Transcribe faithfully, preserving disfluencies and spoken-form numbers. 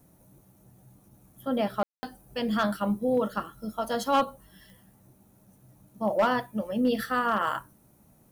ส่วนใหญ่เขาจะเป็นทางคำพูดค่ะคือเขาจะชอบบอกว่าหนูไม่มีค่า